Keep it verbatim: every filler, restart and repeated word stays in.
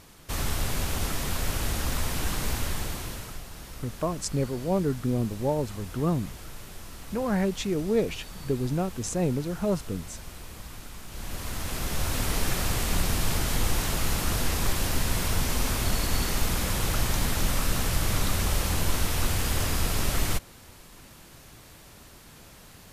Her thoughts never wandered beyond the walls of her dwelling, nor had she a wish that was not the same as her husband's.